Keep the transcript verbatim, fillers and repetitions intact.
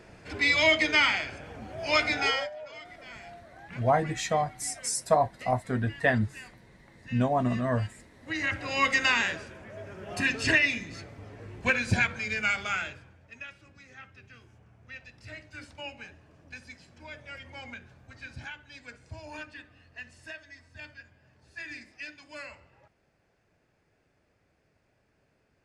To be organized, organized, organized. Why the shots stopped after the tenth? No one on earth. We have to organize to change what is happening in our lives. And that's what we have to do. We have to take this moment, this extraordinary moment, which is happening with four hundred seventy-seven cities in the world.